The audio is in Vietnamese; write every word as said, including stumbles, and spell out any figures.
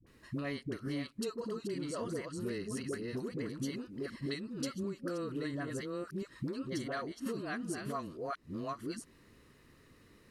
Ngay tự nhiên chưa có thông tin rõ rệt về dịch bệnh covid mười chín đến trước nguy cơ lây lan dịch, những chỉ đạo phương án dự phòng hoặc